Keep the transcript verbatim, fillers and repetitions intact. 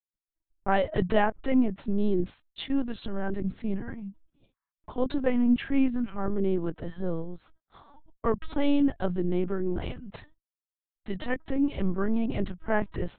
by adapting its means to the surrounding scenery, cultivating trees in harmony with the hills or plain of the neighboring land, detecting and bringing into practice